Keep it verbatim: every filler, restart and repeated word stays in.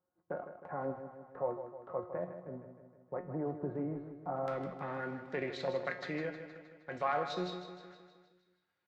that can cause, cause death, and like Neil's disease um, and various other bacteria and viruses.